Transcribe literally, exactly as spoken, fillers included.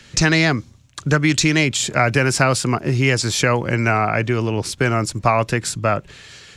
ten a.m. W T N H, uh, Dennis House, he has his show, and uh, I do a little spin on some politics about